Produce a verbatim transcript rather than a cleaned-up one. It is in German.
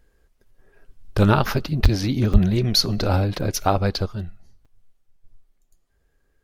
Danach verdiente sie ihren Lebensunterhalt als Arbeiterin.